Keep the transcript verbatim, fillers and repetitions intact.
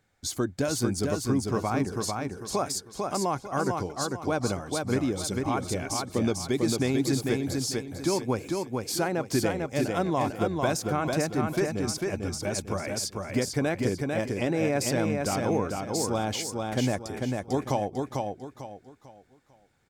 For dozens, for dozens of approved providers. providers. Plus, plus, unlock articles, articles webinars, webinars, videos, and podcasts, podcasts from the biggest from the names, biggest in, names fitness. in fitness. Don't wait. Don't wait. Sign up today, Sign up today and unlock and the unlock best the content in fitness, fitness at the best price. price. Get connected, Get connected at N A S M dot org slash connected or call or call or call or call or call.